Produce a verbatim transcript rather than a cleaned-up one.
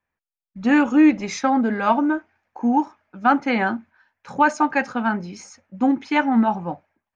deux rue des Champs de l'Orme Court, vingt et un, trois cent quatre-vingt-dix, Dompierre-en-Morvan